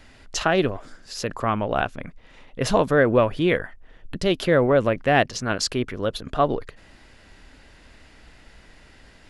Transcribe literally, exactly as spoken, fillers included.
"Title," said Cromwell, laughing. "It's all very well here, but take care a word like that does not escape your lips in public."